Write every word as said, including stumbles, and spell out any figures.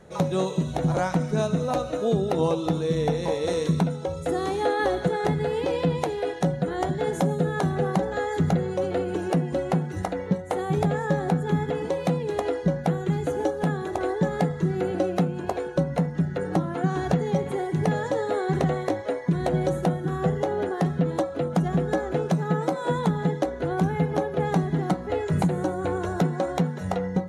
Nduk ra gelem wole saya cari ada seorang lagi saya cari ada seorang lagi malati sekarang ada seorang rumahnya jangan ikan kowe muda kepinsan